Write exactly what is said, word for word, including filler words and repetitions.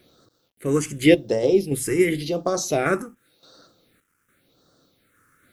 Falou acho que dia dez, não sei, a gente tinha passado.